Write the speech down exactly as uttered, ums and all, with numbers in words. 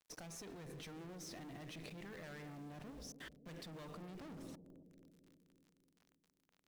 discuss it with journalist and educator Ariane Meadows. I'd like to welcome you both.